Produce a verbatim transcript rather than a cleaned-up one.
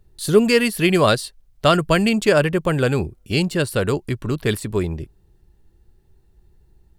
శృంగేరి శ్రీనివాస్ తాను పండించే అరటిపండ్లను ఏం చేస్తాడో ఇప్పుడు తెలిసిపోయింది.